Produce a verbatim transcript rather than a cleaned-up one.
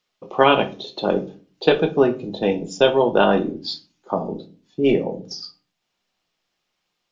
A product type typically contains several values, called fields.